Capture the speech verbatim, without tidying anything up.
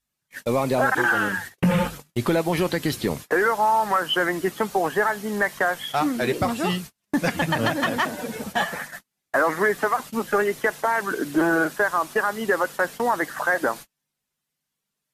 On va avoir un dernier tour quand même. Nicolas, bonjour, ta question. Salut Laurent, moi j'avais une question pour Géraldine Nakache. Ah, elle est partie. Alors je voulais savoir si vous seriez capable de faire un pyramide à votre façon avec Fred.